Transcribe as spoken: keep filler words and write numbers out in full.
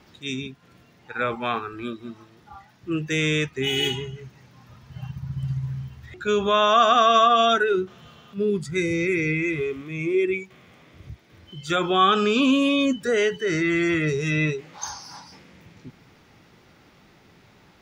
की रवानी दे दे। एक बार मुझे मेरी जवानी दे दे।